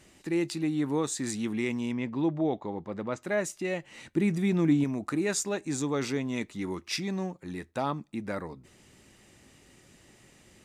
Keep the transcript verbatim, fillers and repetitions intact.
встретили его с изъявлениями глубокого подобострастия, придвинули ему кресло из уважения к его чину, летам и дороду.